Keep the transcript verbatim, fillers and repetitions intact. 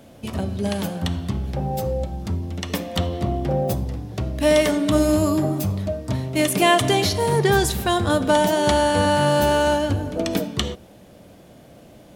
Of love, pale moon is casting shadows from above.